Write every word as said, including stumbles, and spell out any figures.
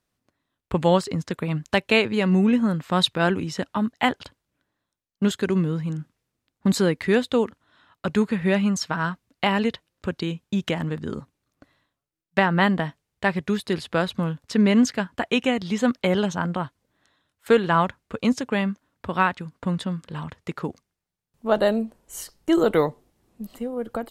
På vores Instagram, der gav vi jer muligheden for at spørge Louise om alt. Nu skal du møde hende. Hun sidder i kørestol, og du kan høre hende svare ærligt på det, I gerne vil vide. Hver mandag, der kan du stille spørgsmål til mennesker, der ikke er ligesom alle os andre. Følg Loud på Instagram på radio punktum loud punktum d k. Hvordan skider du? Det er jo et godt